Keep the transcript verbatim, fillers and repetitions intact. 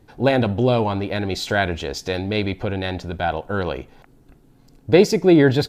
land a blow on the enemy strategist and maybe put an end to the battle early. Basically, you're just